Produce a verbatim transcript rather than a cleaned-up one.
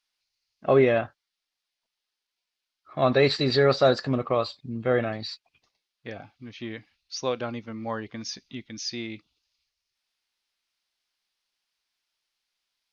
Oh yeah. On the H D zero side, it's coming across very nice. Yeah, and if you slow it down even more, you can see, you can see